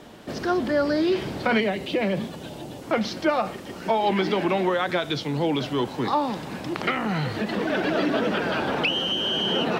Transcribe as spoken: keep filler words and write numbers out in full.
Let's go, Billy. Honey, I can't. I'm stuck. Oh, oh, Miss Noble, don't worry. I got this one. Hold this real quick. Oh.